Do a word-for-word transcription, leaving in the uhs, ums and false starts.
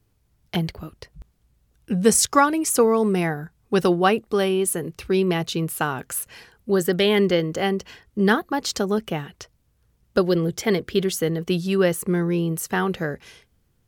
End quote. The scrawny sorrel mare, with a white blaze and three matching socks, was abandoned and not much to look at. But when Lieutenant Peterson of the U S Marines found her,